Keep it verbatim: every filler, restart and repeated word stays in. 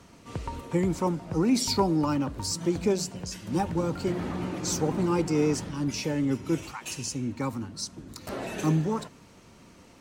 Hearing from a really strong lineup of speakers, there's networking, swapping ideas and sharing of good practice in governance. And what